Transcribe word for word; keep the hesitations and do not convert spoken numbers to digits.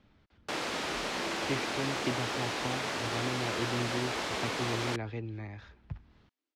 Keshton, qui est donc l'enfant, le ramène à Édimbourg afin qu'il rejoigne la Reine-Mère.